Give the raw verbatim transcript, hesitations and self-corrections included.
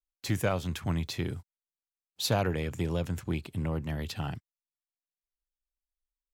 two thousand twenty-two, Saturday of the eleventh week in Ordinary Time.